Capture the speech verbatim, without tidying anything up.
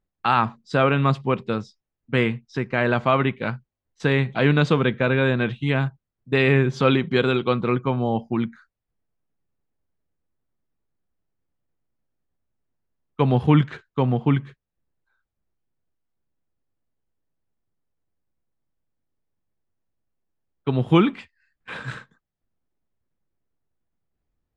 A. Se abren más puertas. B. Se cae la fábrica. C. Hay una sobrecarga de energía. D. Soli pierde el control como Hulk. Como Hulk, como Hulk. Como Hulk.